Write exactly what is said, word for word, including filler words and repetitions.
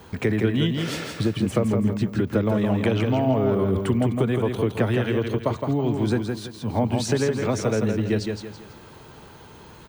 Calédonie. Vous êtes une femme aux multiples talents et engagements. Euh, tout le monde connaît votre carrière et votre parcours. Vous êtes rendue célèbre grâce à la navigation.